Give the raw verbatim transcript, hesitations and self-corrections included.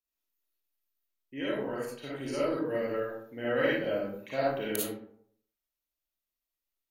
Beorhth took his other brother, Meredydd, captive.